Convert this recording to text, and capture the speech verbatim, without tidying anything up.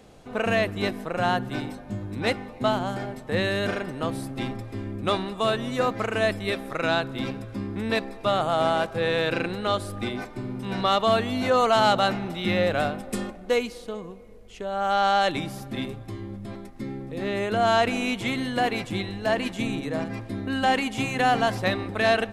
Preti e frati, né pater nosti, non voglio preti e frati, né pater nosti, ma voglio la bandiera dei socialisti. E la rigilla, rigilla, rigira, la rigira la sempre ardita.